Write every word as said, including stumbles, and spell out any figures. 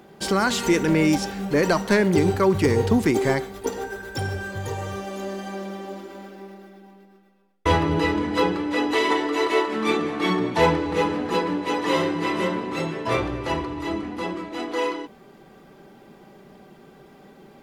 slash Vietnamese để đọc thêm những câu chuyện thú vị khác.